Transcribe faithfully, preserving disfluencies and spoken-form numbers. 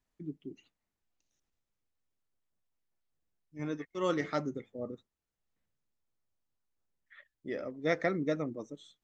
دكتور. يعني الدكتور هو اللي يحدد الحوار ده. يا ده كلام بجد، ما بهزرش.